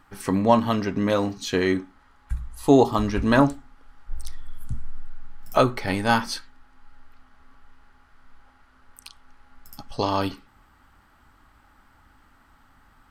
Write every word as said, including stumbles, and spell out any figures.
from one hundred mil to four hundred mil. OK that. Apply.